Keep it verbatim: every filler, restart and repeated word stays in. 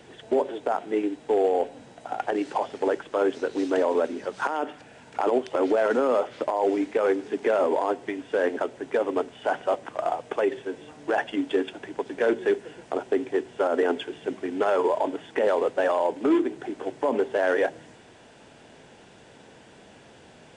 What does that mean for uh, any possible exposure that we may already have had? And also, where on earth are we going to go? I've been saying, has the government set up uh, places, refuges for people to go to? And I think it's uh, the answer is simply no. On the scale that they are moving people from this area,